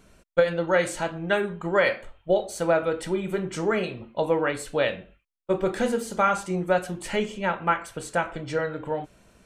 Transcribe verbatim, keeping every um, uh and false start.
but in the race had no grip whatsoever to even dream of a race win. But because of Sebastian Vettel taking out Max Verstappen during the Grand Prix,